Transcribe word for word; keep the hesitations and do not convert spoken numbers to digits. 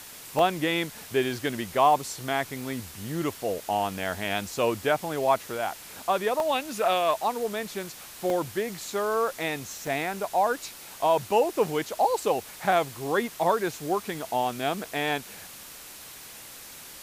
fun game that is going to be gobsmackingly beautiful on their hands. So definitely watch for that. Uh, the other ones, uh, honorable mentions for Big Sur and Sand Art, uh, both of which also have great artists working on them. And